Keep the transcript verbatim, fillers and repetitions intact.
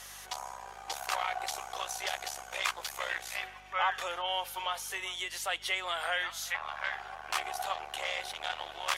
Before I get some pussy, I get some paper first. I put on for my city, yeah, just like Jalen Hurts. Niggas talking cash, ain't got no lawyer.